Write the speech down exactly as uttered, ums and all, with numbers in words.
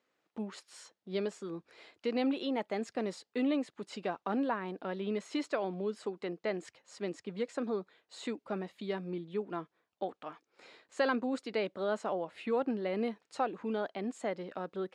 Boosts hjemmeside. Det er nemlig en af danskernes yndlingsbutikker online, og alene sidste år modtog den dansk-svenske virksomhed syv komma fire millioner ordre. Selvom Boost i dag breder sig over fjorten lande, tolv hundrede ansatte og er blevet